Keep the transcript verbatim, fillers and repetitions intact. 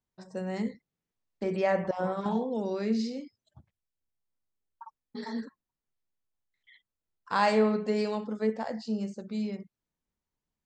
Gosta, né? Feriadão hoje. Aí eu dei uma aproveitadinha, sabia?